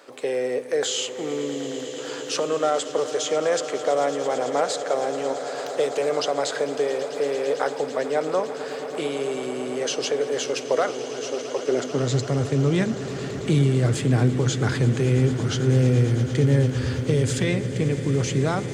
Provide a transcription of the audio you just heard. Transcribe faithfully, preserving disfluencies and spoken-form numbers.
Que es, mmm, son unas procesiones que cada año van a más, cada año eh, tenemos a más gente eh, acompañando y eso, eso es por algo, eso es porque las cosas se están haciendo bien y al final pues la gente pues, eh, tiene eh, fe, tiene curiosidad.